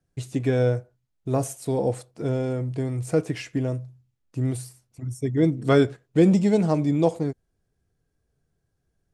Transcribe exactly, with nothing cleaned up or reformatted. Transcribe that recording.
richtige Last so auf äh, den Celtics-Spielern. Die müssen, die müssen ja gewinnen, weil wenn die gewinnen, haben die noch eine